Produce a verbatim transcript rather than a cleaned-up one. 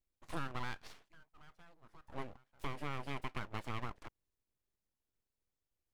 ใช่เวลาใช่ใช่ใช่จะกลับมาใช้แบบ